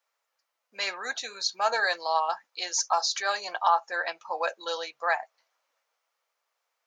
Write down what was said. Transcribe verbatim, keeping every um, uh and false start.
Mayrutu's mother-in-law is Australian author and poet Lily Brett.